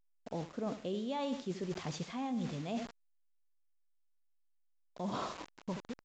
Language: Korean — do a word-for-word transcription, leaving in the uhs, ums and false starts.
어, 그럼 에이아이 기술이 다시 사양이 되네? 어,